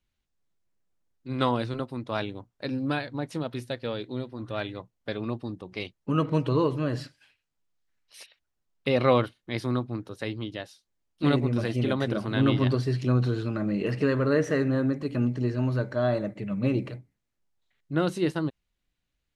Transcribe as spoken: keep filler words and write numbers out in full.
No, es uno punto algo. El ma- máxima pista que doy, uno punto algo. Pero uno punto qué. Uno punto dos, ¿no es? Error, es uno punto seis millas. uno Eh, me punto seis imagino que kilómetros, no. una Uno punto milla. seis kilómetros es una media. Es que de verdad esa es una métrica que no utilizamos acá en Latinoamérica. No, sí, esa